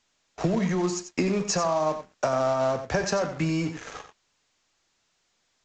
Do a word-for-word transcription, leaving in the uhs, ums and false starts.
who used inter uh, Peter B